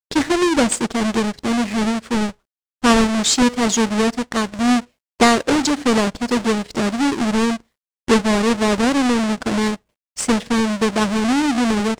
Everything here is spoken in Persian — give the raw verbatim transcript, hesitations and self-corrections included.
که همین دست کم گرفتن حریف و فراموشی تجربیات قبلی در اوج فلاکت و گرفتاری او رو دوباره وادارمان می‌کند صرفاً به بهانه حمایت